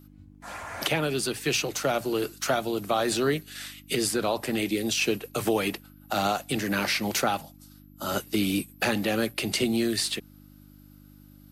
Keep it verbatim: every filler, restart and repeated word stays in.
Canada's official travel travel advisory is that all Canadians should avoid uh, international travel. Uh, the pandemic continues to